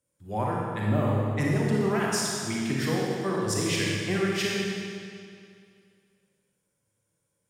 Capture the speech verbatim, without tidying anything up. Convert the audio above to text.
Water and mow, and they'll do the rest. Weed control, fertilization, aeration.